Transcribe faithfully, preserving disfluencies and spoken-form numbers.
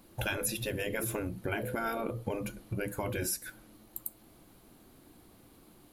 Trennen sich die Wege von Blackwell und Rykodisc.